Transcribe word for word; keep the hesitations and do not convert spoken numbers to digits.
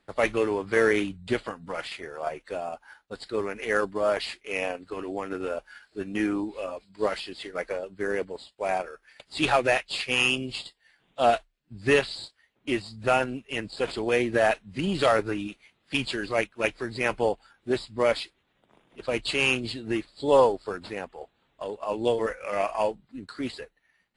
If I go to a very different brush here, like uh, let's go to an airbrush and go to one of the, the new uh, brushes here, like a variable splatter. See how that changed? Uh, this is done in such a way that these are the features, like, like for example, this brush, if I change the flow, for example, I'll, I'll lower, or I'll increase it.